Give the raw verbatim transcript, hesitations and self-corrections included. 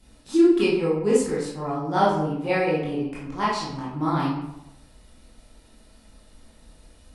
You give your whiskers for a lovely variegated complexion like mine.